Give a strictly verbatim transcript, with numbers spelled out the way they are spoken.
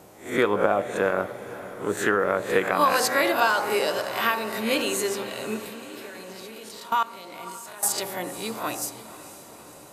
feel about, uh, what's your uh, take on well, that? Well, what's great about the, uh, having committees is, um, hearings is you get to talk and, and discuss different viewpoints.